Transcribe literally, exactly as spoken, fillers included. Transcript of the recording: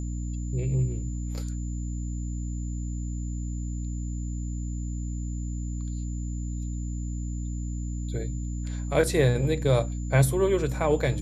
嗯嗯嗯。对，而且那个反正苏州就是它，我感觉。